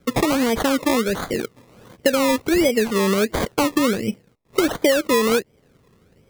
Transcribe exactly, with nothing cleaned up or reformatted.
attending my tenth anniversary, but only three of his roommates are human. His fourth roommate